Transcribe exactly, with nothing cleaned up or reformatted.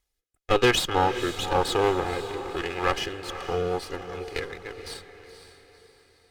Other small groups also arrived, including Russians, Poles, and Hungarians.